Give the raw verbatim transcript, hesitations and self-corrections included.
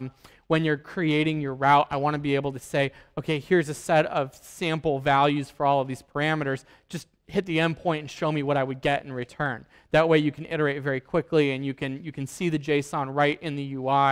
when you're creating your route, I want to be able to say, okay, here's a set of sample values for all of these parameters. Just hit the endpoint and show me what I would get in return. That way you can iterate very quickly and you can, you can see the JSON right in the U I.